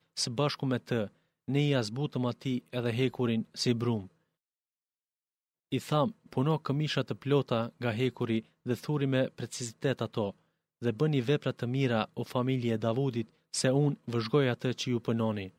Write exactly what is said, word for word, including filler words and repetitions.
së bashku me të, ne I azbutëm atij edhe hekurin si brum. I tham, puno këmisha të plota nga hekuri dhe thuri me precizitet ato, dhe bëni vepra të mira o familje e Davudit, se unë vëzhgoj atë që ju punoni.